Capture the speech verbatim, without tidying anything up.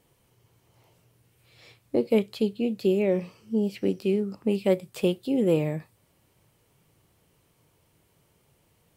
We gotta take you there. Yes, we do. We gotta take you there.